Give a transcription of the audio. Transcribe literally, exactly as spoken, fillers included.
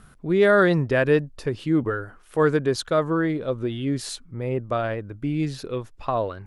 We are indebted to Huber for the discovery of the use made by the bees of pollen.